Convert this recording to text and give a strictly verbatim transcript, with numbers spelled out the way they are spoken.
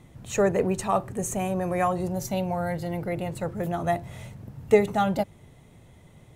sure that we talk the same and we're all using the same words and ingredients are approved and all that. There's not a